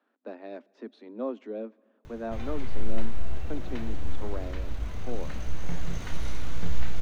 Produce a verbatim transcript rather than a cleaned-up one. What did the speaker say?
The half-tipsy Nozdrev, without noticing them, continued his harangue and pour.